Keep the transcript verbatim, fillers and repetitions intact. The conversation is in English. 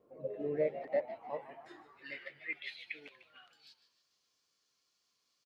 included the death of Lethbridge too.